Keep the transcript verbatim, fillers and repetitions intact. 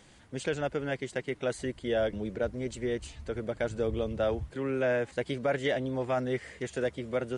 Myślę, że na pewno jakieś takie klasyki jak Mój brat niedźwiedź, to chyba każdy oglądał. Król Lew, takich bardziej animowanych, jeszcze takich bardzo